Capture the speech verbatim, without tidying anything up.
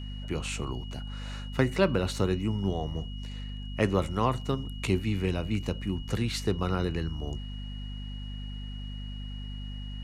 più assoluta. Fight Club è la storia di un uomo, Edward Norton, che vive la vita più triste e banale del mondo.